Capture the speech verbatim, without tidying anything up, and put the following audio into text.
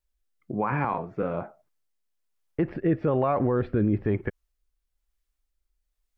Wow. The... It's, it's a lot worse than you think.